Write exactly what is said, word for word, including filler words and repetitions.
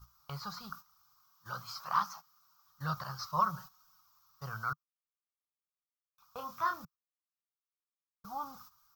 Eso sí, lo disfrazan, lo transforman, pero no lo... En cambio, según